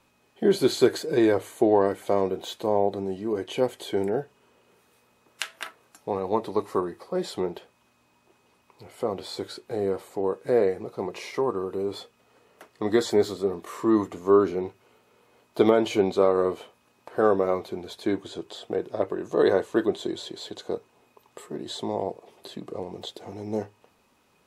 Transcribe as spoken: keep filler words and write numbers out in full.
Here's the six A F four I found installed in the U H F tuner. When I went to look for a replacement, I found a six A F four A, and look how much shorter it is. I'm guessing this is an improved version. Dimensions are of paramount in this tube because it's made to operate at very high frequencies. So you see it's got pretty small tube elements down in there.